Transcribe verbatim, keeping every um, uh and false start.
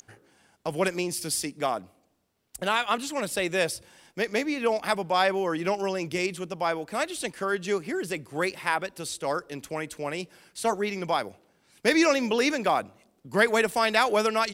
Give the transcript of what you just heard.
of what it means to seek God. And I, I just want to say this. Maybe you don't have a Bible or you don't really engage with the Bible. Can I just encourage you? Here is a great habit to start in twenty twenty. Start reading the Bible. Maybe you don't even believe in God. Great way to find out whether or not